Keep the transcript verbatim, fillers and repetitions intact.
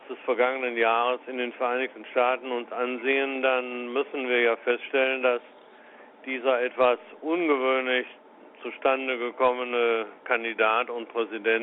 des vergangenen Jahres in den Vereinigten Staaten uns ansehen, dann müssen wir ja feststellen, dass dieser etwas ungewöhnlich zustande gekommene Kandidat und Präsident